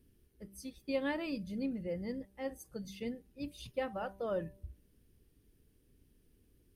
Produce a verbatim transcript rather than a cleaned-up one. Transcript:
d tikti ara yeǧǧen imdanen ad sqedcen ifecka baṭel.